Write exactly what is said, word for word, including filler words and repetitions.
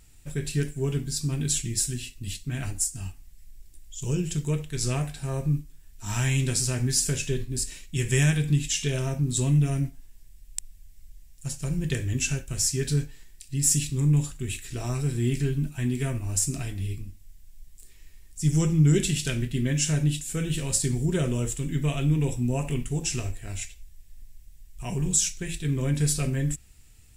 interpretiert wurde, bis man es schließlich nicht mehr ernst nahm. Sollte Gott gesagt haben, nein, das ist ein Missverständnis, ihr werdet nicht sterben, sondern was dann mit der Menschheit passierte, ließ sich nur noch durch klare Regeln einigermaßen einhegen. Sie wurden nötig, damit die Menschheit nicht völlig aus dem Ruder läuft und überall nur noch Mord und Totschlag herrscht. Paulus spricht im Neuen Testament